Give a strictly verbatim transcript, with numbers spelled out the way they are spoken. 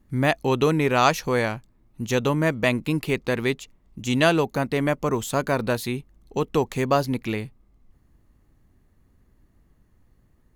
ਮੈਂ ਉਦੋਂ ਨਿਰਾਸ਼ ਹੋਇਆ ਜਦੋਂ ਮੈਂ ਬੈਂਕਿੰਗ ਖੇਤਰ ਵਿੱਚ ਜਿਨ੍ਹਾਂ ਲੋਕਾਂ 'ਤੇ ਮੈਂ ਭਰੋਸਾ ਕਰਦਾ ਸੀ ਉਹ ਧੋਖੇਬਾਜ਼ ਨਿਕਲੇ।